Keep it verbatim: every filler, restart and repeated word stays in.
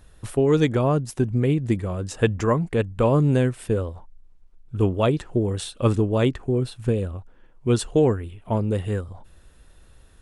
before the gods that made the gods had drunk at dawn their fill. The white horse of the White Horse Vale was hoary on the hill.